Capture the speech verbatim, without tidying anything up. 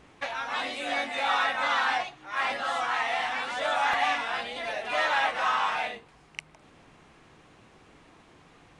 Until I die, I know I am, I'm sure I am, until I die.